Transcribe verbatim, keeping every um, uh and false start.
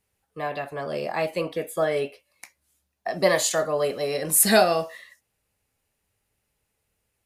No, definitely. I think it's like been a struggle lately. And so